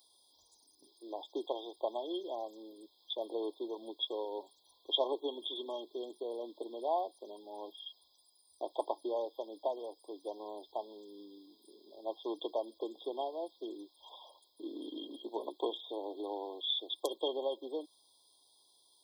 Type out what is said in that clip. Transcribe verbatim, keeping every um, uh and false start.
las cifras están ahí, han, se han reducido mucho, pues ha reducido muchísimo la incidencia de la enfermedad, tenemos las capacidades sanitarias pues ya no están en absoluto tan tensionadas y, y, y bueno, pues eh, los expertos de la epidemia